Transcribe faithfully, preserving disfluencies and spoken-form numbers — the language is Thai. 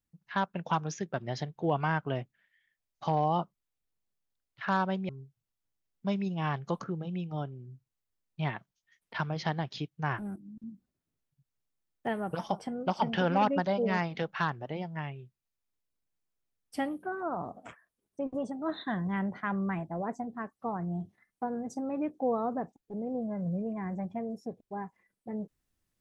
ถ้าเป็นความรู้สึกแบบเนี้ยฉันกลัวมากเลยเพราะถ้าไม่มีไม่มีงานก็คือไม่มีเงินเนี่ยทำให้ฉันอ่ะคิดหนักอืมแต่แบบแล้วของฉันแล้วของเธอรฉันก็ไม่อดมาได้ไงได้กลัวเธอผ่านมาได้ยังไงฉันก็จริงๆฉันก็หางานทำใหม่แต่ว่าฉันพักก่อนไงตอนนั้นฉันไม่ได้กลัวว่าแบบจะไม่มีเงินหรือไม่มีงานฉันแค่รู้สึกว่ามัน